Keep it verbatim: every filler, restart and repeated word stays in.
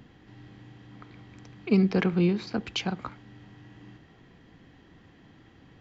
интервью собчак